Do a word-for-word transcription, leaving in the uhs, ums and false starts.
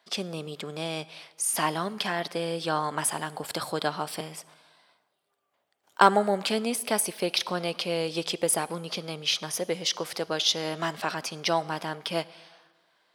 که نمیدونه سلام کرده یا مثلا گفته خداحافظ. اما ممکن نیست کسی فکر کنه که یکی به زبونی که نمیشناسه بهش گفته باشه من فقط اینجا اومدم که